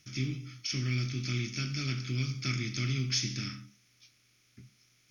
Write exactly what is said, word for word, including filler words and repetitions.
sobre la totalitat de l'actual territori occità.